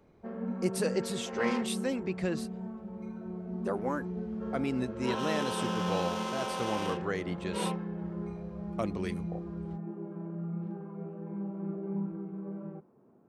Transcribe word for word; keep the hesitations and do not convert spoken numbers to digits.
It's a it's a strange thing because there weren't. I mean, the, the Atlanta Super Bowl. That's the one where Brady just unbelievable.